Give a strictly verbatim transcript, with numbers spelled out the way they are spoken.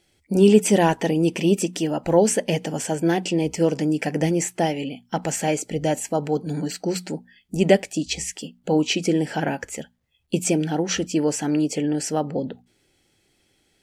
Ни литераторы, ни критики вопросы этого сознательно и твердо никогда не ставили, опасаясь придать свободному искусству дидактический, поучительный характер и тем нарушить его сомнительную свободу.